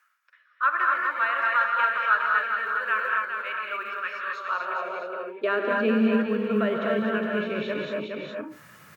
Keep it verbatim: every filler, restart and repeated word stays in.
അവിടെ നിന്ന് വൈറസ് ബാധിക്കാനുള്ള സാധ്യത കൂടുതലാണ് മേരി ലൂയിസ് മൈസ്ട്രസ് പറഞ്ഞു. യാത്ര ചെയ്യുന്നതിന് മുൻപ് പരിശോധന നടത്തിയ ശേഷം